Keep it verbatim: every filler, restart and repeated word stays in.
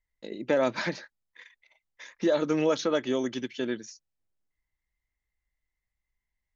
E, beraber yardımlaşarak yolu gidip geliriz.